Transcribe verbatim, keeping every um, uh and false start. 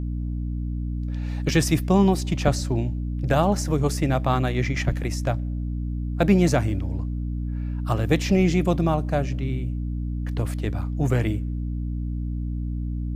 Že si v plnosti času dal svojho syna Pána Ježiša Krista, aby nezahynul, ale večný život mal každý, kto v teba uverí.